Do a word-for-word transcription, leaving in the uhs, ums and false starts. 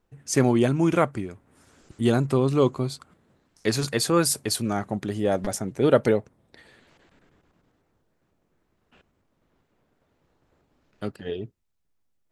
se movían muy rápido y eran todos locos. Eso es, eso es, es una complejidad bastante dura, pero ok.